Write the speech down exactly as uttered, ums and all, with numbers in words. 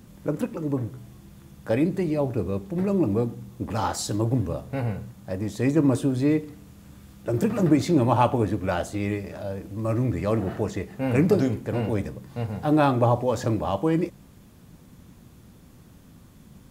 lamtrik langbang karinta yaudaba pumlang langba glass amagumba adi seja masuji lamtrik langba ising ama hapaga ju glass marung de yaudaba pose karinta kano oidaba angang ba hapo asang ba hapo ni